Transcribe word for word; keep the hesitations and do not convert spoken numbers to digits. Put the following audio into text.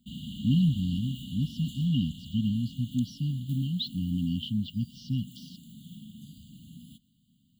Meanwhile, Missy Elliott's videos have received the most nominations with six.